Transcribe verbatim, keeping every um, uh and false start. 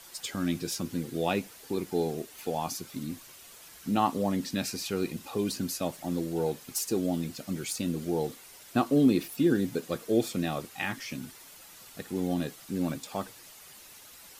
turning to something like political philosophy, not wanting to necessarily impose himself on the world, but still wanting to understand the world, not only of theory, but like also now of action. Like we want to, we want to talk